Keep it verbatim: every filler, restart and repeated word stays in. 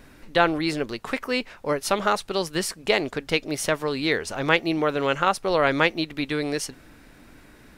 done reasonably quickly, or at some hospitals this again could take me several years. I might need more than one hospital, or I might need to be doing this